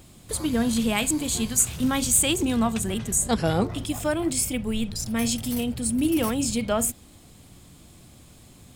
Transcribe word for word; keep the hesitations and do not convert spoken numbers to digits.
bilhões de reais investidos em mais de seis mil novos leitos uhum. e que foram distribuídos mais de quinhentos milhões de doses